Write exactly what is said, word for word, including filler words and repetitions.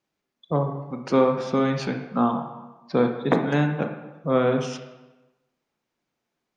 of the sewing now. The island was